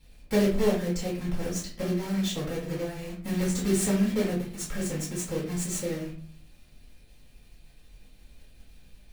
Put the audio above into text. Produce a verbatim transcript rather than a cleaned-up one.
Bellicourt had taken post at a wine shop over the way, and was to be summoned whenever his presence was thought necessary.